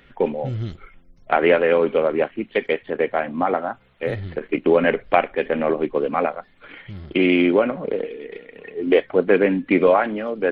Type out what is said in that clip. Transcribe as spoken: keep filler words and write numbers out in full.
como uh-huh. a día de hoy todavía existe, que es C D K en Málaga, eh, uh-huh. se sitúa en el Parque Tecnológico de Málaga. Uh-huh. Y bueno, eh, después de veintidós años, de